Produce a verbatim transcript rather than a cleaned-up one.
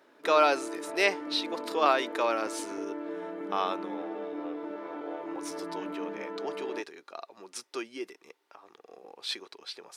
変わらずですね、仕事は相変わらずあのー、もうずっと東京で東京でというかもうずっと家でね、あのー、仕事をしてます